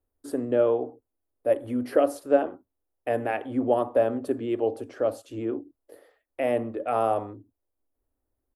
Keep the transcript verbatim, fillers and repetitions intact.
person know that you trust them and that you want them to be able to trust you. And um,